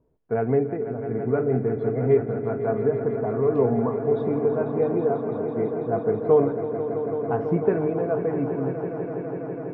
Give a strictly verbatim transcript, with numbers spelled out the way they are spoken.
Realmente la película, la intención es esa, tratar de acercarlo lo más posible a la realidad, porque la persona, así termina la película,